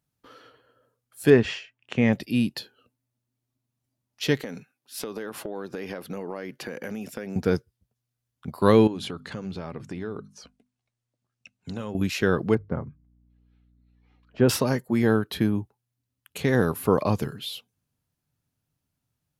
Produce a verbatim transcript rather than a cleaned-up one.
Fish can't eat chicken, so therefore they have no right to anything that grows or comes out of the earth. No, we share it with them. Just like we are to care for others.